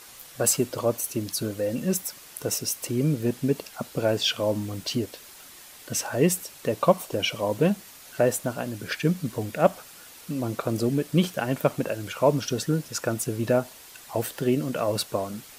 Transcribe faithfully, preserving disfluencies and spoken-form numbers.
Was hier trotzdem zu erwähnen ist, das System wird mit Abreißschrauben montiert. Das heißt, der Kopf der Schraube reißt nach einem bestimmten Punkt ab und man kann somit nicht einfach mit einem Schraubenschlüssel das Ganze wieder aufdrehen und ausbauen.